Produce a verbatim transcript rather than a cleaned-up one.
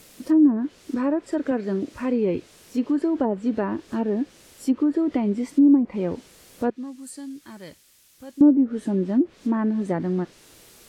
बिथाङा भारत सरकारजों फारियै जिगुजौ बाजिबा आरो जिगुजौ दाइनजिस्नि मायथाइयाव पद्म भूषण आरो पद्म विभूषणजों मान होजादोंमोन।